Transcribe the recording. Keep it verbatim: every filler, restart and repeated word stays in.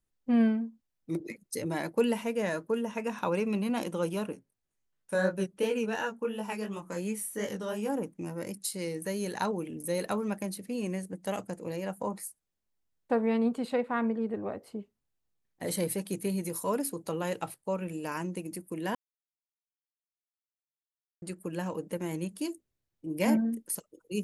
مم. ما كل حاجة كل حاجة حوالين مننا اتغيرت. فبالتالي بقى كل حاجة المقاييس اتغيرت، ما بقتش زي الأول. زي الأول ما كانش فيه، نسبة الطلاق كانت قليلة خالص. طب يعني انتي شايفة اعمل ايه دلوقتي؟ شايفاكي تهدي خالص وتطلعي الأفكار اللي عندك دي كلها، دي كلها قدام عينيكي، مم. بجد صغريها.